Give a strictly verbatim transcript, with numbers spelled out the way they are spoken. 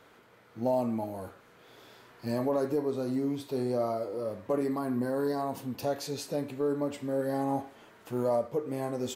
lawnmower. And what I did was I used a, uh, a buddy of mine, Mariano from Texas. Thank you very much, Mariano, for uh, putting me onto this